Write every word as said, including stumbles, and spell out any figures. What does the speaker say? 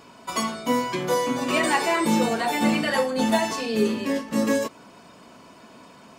Juliana Cancho, la gente linda de Unicachi.